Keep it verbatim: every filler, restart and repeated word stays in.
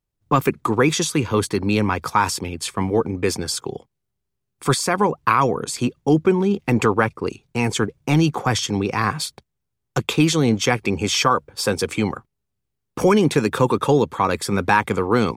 Buffett graciously hosted me and my classmates from Wharton Business School. For several hours, he openly and directly answered any question we asked, occasionally injecting his sharp sense of humor. Pointing to the Coca-Cola products in the back of the room,